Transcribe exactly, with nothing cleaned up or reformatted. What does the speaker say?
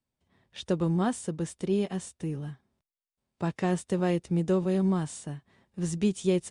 чтобы масса быстрее остыла. Пока остывает медовая масса, взбить яйца